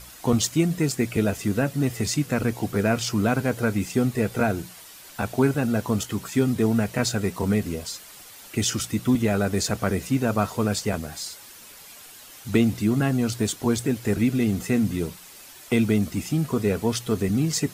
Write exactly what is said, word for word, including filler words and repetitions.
Conscientes de que la ciudad necesita recuperar su larga tradición teatral, acuerdan la construcción de una casa de comedias, que sustituya a la desaparecida Bajo las Llamas. veintiún años después del terrible incendio, el veinticinco de agosto de mil setecientos